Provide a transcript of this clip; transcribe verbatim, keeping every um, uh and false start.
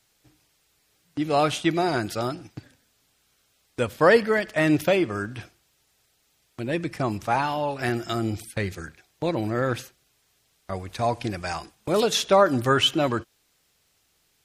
You've lost your mind, son. The fragrant and favored, when they become foul and unfavored, what on earth are we talking about? Well, let's start in verse number